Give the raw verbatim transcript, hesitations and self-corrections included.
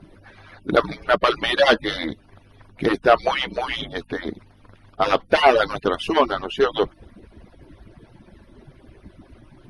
la, una palmera que, que está muy, muy este, adaptada a nuestra zona, ¿no es cierto?